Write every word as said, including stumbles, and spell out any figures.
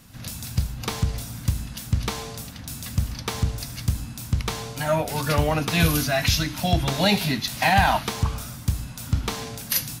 Now what we're going to want to do is actually pull the linkage out.